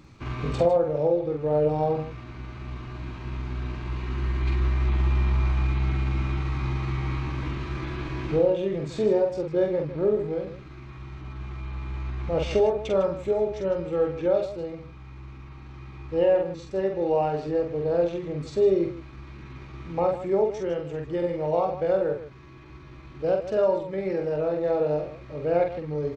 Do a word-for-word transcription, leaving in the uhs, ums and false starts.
It's hard to hold it right on. Well, as you can see, that's a big improvement. My short-term fuel trims are adjusting. They haven't stabilized yet, but as you can see, my fuel trims are getting a lot better. That tells me that I got a, a vacuum leak.